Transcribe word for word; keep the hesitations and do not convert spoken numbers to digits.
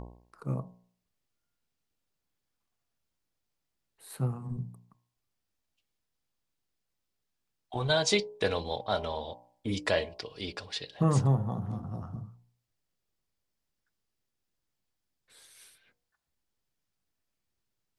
がさん、同じってのも、あの、言い換えるといいかもしれないはんはんです。はんはんはんはん。